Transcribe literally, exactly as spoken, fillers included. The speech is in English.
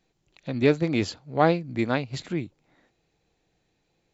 And the other thing is, why deny history?